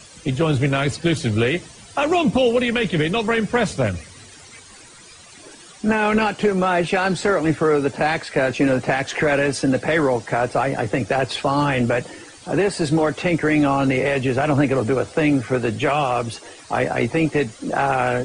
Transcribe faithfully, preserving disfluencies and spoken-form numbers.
He joins me now exclusively. Uh, Ron Paul, what do you make of it? Not very impressed then? No, not too much. I'm certainly for the tax cuts, you know, the tax credits and the payroll cuts. I, I think that's fine. But uh, this is more tinkering on the edges. I don't think it'll do a thing for the jobs. I, I think that uh,